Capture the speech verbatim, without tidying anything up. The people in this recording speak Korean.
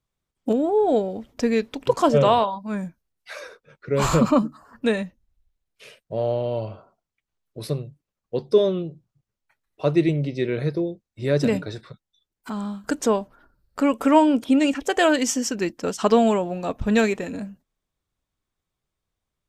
오, 되게 네. 똑똑하시다. 네. 그러면 네. 어, 우선 어떤 바디링귀지를 해도 이해하지 네. 않을까 싶어요. 아, 그쵸. 그, 그런 기능이 탑재되어 있을 수도 있죠. 자동으로 뭔가 번역이 되는.